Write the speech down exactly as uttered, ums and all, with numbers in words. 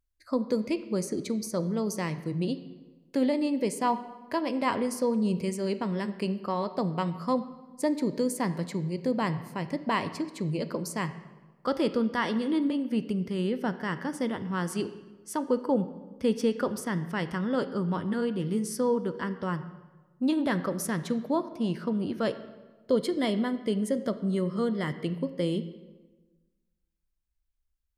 không tương thích với sự chung sống lâu dài với Mỹ. Từ Lenin về sau, các lãnh đạo Liên Xô nhìn thế giới bằng lăng kính có tổng bằng không, dân chủ tư sản và chủ nghĩa tư bản phải thất bại trước chủ nghĩa cộng sản. Có thể tồn tại những liên minh vì tình thế và cả các giai đoạn hòa dịu, song cuối cùng, thể chế cộng sản phải thắng lợi ở mọi nơi để Liên Xô được an toàn. Nhưng Đảng Cộng sản Trung Quốc thì không nghĩ vậy. Tổ chức này mang tính dân tộc nhiều hơn là tính quốc tế.